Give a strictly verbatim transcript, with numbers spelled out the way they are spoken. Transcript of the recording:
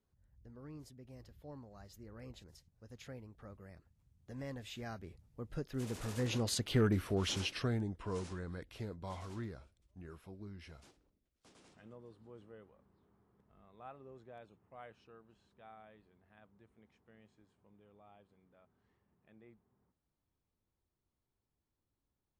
The Marines began to formalize the arrangements with a training program. The men of Shiabi were put through the Provisional Security Forces training program at Camp Bahariya, near Fallujah. I know those boys very well. Uh, a lot of those guys are prior service guys and have different experiences from their lives, and uh, and they